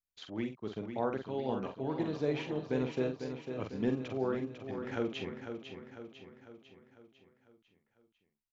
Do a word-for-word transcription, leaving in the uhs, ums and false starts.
week was an article on the organizational benefits of mentoring and coaching.